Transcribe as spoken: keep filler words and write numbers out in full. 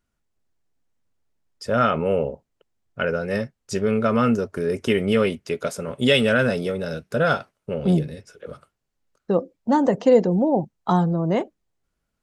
じゃあもう、あれだね。自分が満足できる匂いっていうか、その嫌にならない匂いなんだったら、もううん。いいよね、それは。そう。なんだけれども、あのね、